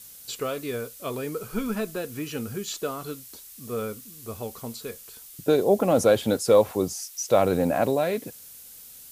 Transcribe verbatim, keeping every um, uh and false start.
Australia, Aleem. Who had that vision? Who started the the whole concept? The organisation itself was started in Adelaide.